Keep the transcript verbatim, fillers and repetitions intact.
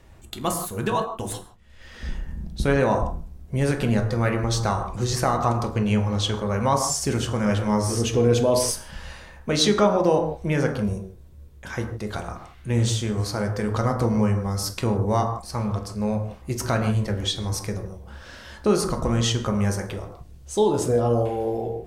いきます。それではどうぞ。それでは宮崎にやってまいりました藤沢監督にお話を伺います。よろしくお願いします。よろしくお願いします。まあ、いっしゅうかんほど宮崎に入ってから練習をされてるかなと思います。今日はさんがつのいつかにインタビューしてますけども、どうですかこのいっしゅうかん宮崎は。そうですね、あの